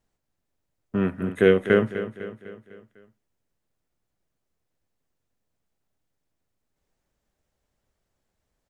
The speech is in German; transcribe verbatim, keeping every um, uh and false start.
Hm, okay, okay.